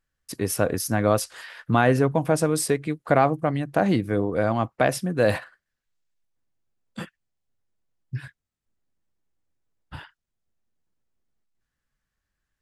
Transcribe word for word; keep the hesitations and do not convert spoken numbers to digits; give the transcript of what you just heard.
essa- esse negócio. Mas eu confesso a você que o cravo para mim é terrível. É uma péssima ideia.